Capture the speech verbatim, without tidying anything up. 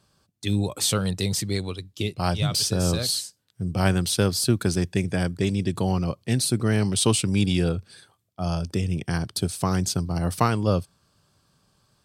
do certain things to be able to get by the opposite themselves. Sex. And by themselves too, because they think that they need to go on an Instagram or social media uh, dating app to find somebody or find love.